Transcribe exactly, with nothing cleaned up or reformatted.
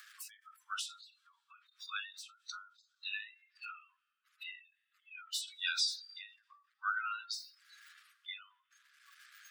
favorite courses, you know, like to play certain times of the day. Um, and, you know, so yes, get your group organized, you know,